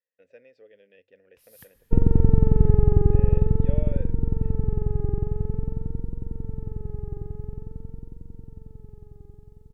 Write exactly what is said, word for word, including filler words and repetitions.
Sen insåg jag nu när jag gick igenom listan att den inte fanns. Jag...